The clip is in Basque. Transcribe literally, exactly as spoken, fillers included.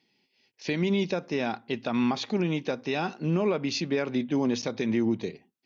Feminitatea eta maskulinitatea nola bizi behar ditugun esaten digute.